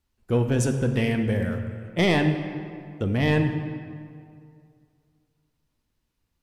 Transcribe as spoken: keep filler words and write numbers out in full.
Go visit the Dan Bear and the man